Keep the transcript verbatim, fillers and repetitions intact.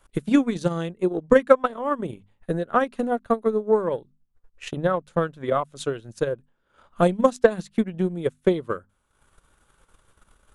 If you resign, it will break up my army, and then I cannot conquer the world." She now turned to the officers and said, "I must ask you to do me a favor."